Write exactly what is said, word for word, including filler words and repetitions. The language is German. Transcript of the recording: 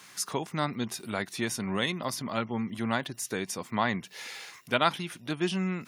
Covenant mit Like Tears in Rain aus dem Album United States of Mind. Danach lief Division